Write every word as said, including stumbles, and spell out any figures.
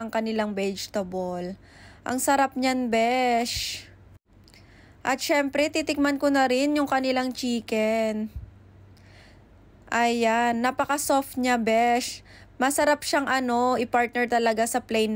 ang kanilang vegetable. Ang sarap niyan, besh. At syempre, titikman ko na rin yung kanilang chicken. Ayan, napaka-soft niya, besh. Masarap siyang ano, i-partner talaga sa plain